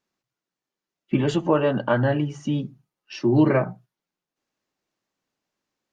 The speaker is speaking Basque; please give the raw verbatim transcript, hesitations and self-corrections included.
Filosofoaren analisi zuhurra.